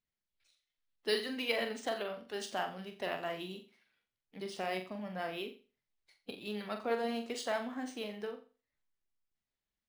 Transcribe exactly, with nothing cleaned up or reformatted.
Entonces un día en el salón, pues estábamos literal ahí, yo estaba ahí con Juan David, y, y no me acuerdo bien qué estábamos haciendo,